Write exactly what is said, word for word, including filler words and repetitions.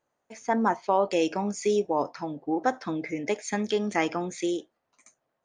生物科技公司和同股不同權的新經濟公司